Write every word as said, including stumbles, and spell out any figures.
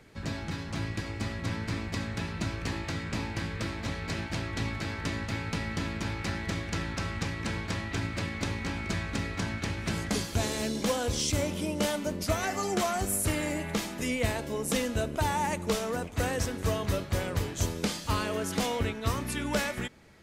Shaking and the driver was sick. The apples in the back were a present from the parish. I was holding on to every